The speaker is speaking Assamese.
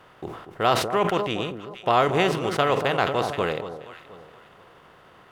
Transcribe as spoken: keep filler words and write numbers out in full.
ৰাষ্ট্ৰপতি পাৰভেজ মুশ্বাৰফে নাকচ কৰে।